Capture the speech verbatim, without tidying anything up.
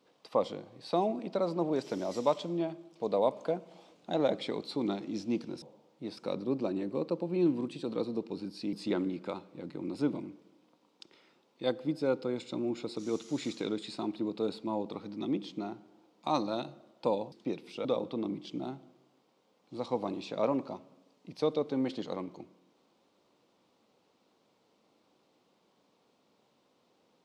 twarzy są i teraz znowu jestem ja. Zobaczy mnie, poda łapkę, ale jak się odsunę i zniknę z kadru dla niego, to powinien wrócić od razu do pozycji jamnika, jak ją nazywam. Jak widzę, to jeszcze muszę sobie odpuścić tej ilości sampli, bo to jest mało trochę dynamiczne, ale to pierwsze do autonomiczne zachowanie się Aaronka. I co ty o tym myślisz, Aaronku?